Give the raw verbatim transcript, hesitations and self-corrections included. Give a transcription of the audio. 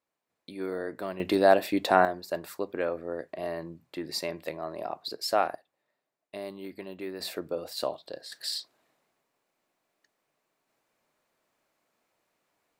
you're going to do that a few times, then flip it over and do the same thing on the opposite side. And you're going to do this for both salt discs.